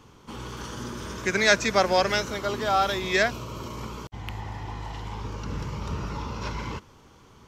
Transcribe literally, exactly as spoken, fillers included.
कितनी अच्छी परफॉर्मेंस निकल के आ रही है।